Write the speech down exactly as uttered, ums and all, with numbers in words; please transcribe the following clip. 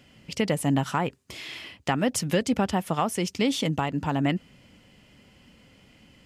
der Senderei. Damit wird die Partei voraussichtlich in beiden Parlamenten